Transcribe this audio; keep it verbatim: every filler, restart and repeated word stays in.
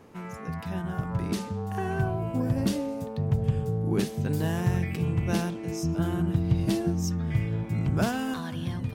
That cannot be outweighed with the nagging that is on his mind.